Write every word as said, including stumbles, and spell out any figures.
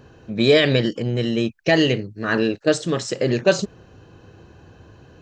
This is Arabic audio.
بيعمل ان اللي يتكلم مع الكاستمر الكاستمر